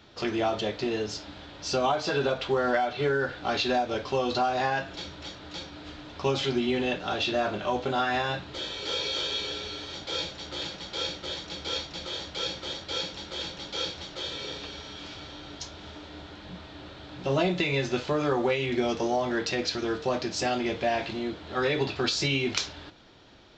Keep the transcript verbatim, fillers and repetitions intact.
Looks like the object is. So I've set it up to where out here I should have a closed hi-hat. Closer to the unit I should have an open hi-hat. The lame thing is the further away you go, the longer it takes for the reflected sound to get back, and you are able to perceive